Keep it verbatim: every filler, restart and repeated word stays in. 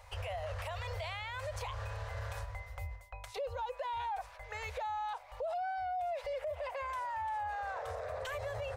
Coming down the track. She's right there! Mika! Woohoo! Yeah!